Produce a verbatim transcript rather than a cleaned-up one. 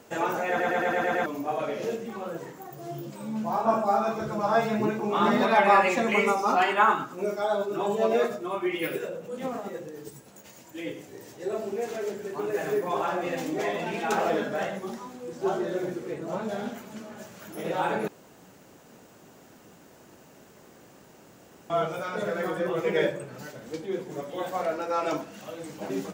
बाबा पादक वराय मुल्क option பண்ணாமா Sairam no photos no videos please எல்லாம் முன்னே को ஆர்மி நீங்க ஆர்மி பாய் अन्नदान